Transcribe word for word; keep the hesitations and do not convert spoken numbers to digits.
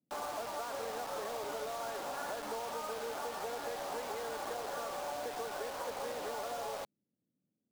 And battling up the hill to the line, and Norman Williamson's going to take three here at Cheltenham, because it's the season hurdle.